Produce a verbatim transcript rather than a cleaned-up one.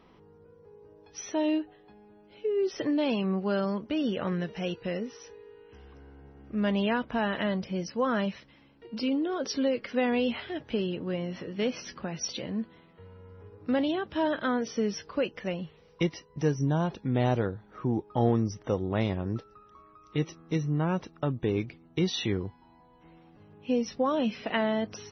So, whose name will be on the papers? Munyapa and his wife do not look very happy with this question. Munyapa answers quickly. It does not matter who owns the land. It is not a big issue. His wife adds,